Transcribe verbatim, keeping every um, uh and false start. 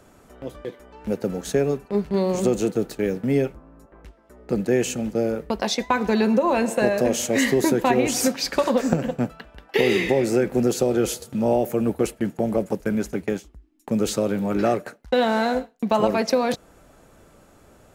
me të bokserët, çdo gjë të tretë mirë, të ndeshëm dhe... Po tash i pak do lëndohen se... Po tash ashtu se kjo është... nuk shkon. Po boks dhe kundërshtari është më afër, nuk është ping-pong apo tenis të kesh kundërshtarin më larg. Ëh, ballafaqohesh